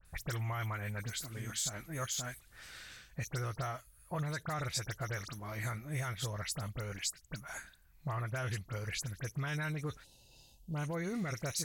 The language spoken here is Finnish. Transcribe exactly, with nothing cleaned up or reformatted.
taistelun maailmanennätys oli jossain, jossain. Että tuota, onhan se karseita katseltavaa, ihan, ihan suorastaan pöyristyttävää. Mä olen täysin pöyristynyt, että mä enää niinku, mä en voi ymmärtää,